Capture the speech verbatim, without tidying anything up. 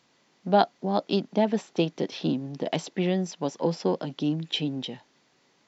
but while it devastated him the experience was also a game changer